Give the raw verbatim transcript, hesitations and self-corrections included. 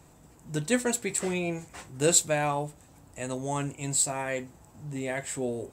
the difference between this valve and the one inside the actual